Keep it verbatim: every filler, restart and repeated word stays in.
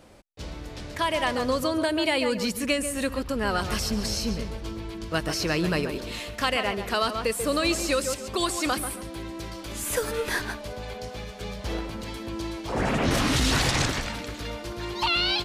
彼らの望んだ未来を実現することが私の使命。私は今より彼らに代わってその意志を執行します。そんな。